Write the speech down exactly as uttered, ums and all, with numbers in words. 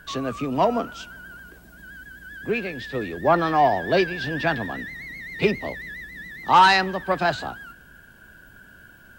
In a few moments. Greetings to you, one and all, ladies and gentlemen, people. I am the professor.